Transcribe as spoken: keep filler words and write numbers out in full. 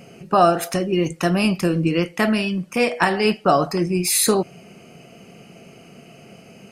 porta direttamente o indirettamente alle ipotesi sopra